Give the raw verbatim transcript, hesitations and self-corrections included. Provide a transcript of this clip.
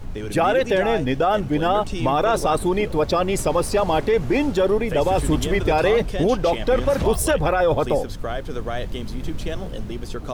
જ્યારે તેણે નિદાન વિના મારા સાસુની ત્વચાની સમસ્યા માટે બિનજરૂરી દવા સૂચવી ત્યારે હું ડોક્ટર પર ગુસ્સે ભરાયો હતો.